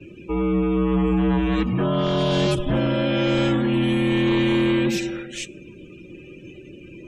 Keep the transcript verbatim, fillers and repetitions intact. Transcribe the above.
would not perish.